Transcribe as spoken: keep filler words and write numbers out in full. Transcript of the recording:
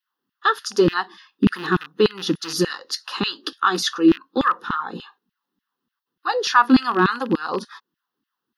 After dinner, you can have a binge of dessert, cake, ice cream, or a pie. When travelling around the world,